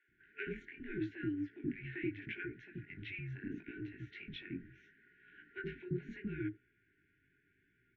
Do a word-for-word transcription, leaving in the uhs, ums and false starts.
asking ourselves what we find attractive in Jesus and his teachings, and focusing our